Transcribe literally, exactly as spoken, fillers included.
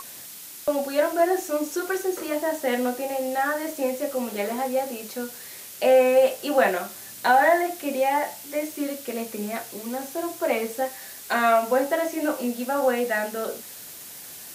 Como pudieron ver, son súper sencillas de hacer, no tienen nada de ciencia como ya les había dicho. Eh, y bueno, ahora les quería decir que les tenía una sorpresa. Um, voy a estar haciendo un giveaway dando